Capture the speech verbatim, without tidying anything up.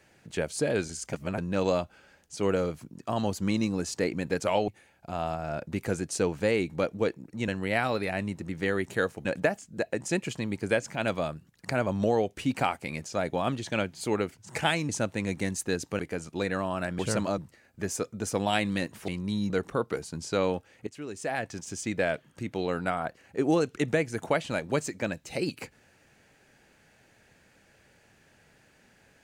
Jeff says, it's kind of a vanilla, sort of almost meaningless statement that's all uh, because it's so vague. But what, you know, in reality, I need to be very careful. That's it's interesting because that's kind of a kind of a moral peacocking. It's like, well, I'm just going to sort of kind something against this, but because later on I make sure. some of this this alignment for a need their purpose. And so it's really sad to, to see that people are not. It, well, it, it begs the question, like, what's it going to take?